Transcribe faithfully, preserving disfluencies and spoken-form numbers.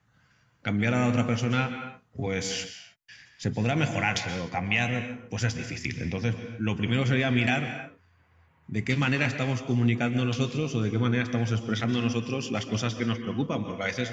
Cambiar a la otra persona, pues se podrá mejorar, pero cambiar pues es difícil. Entonces, lo primero sería mirar de qué manera estamos comunicando nosotros o de qué manera estamos expresando nosotros las cosas que nos preocupan, porque a veces